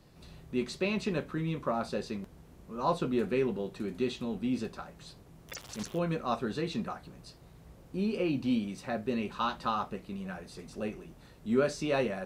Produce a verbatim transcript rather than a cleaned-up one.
The expansion of premium processing will also be available to additional visa types. Employment authorization documents. E A Ds have been a hot topic in the United States lately. U S C I S